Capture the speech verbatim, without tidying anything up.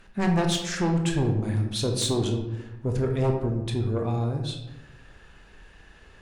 "And that's true too, ma'am," said Susan, with her apron to her eyes.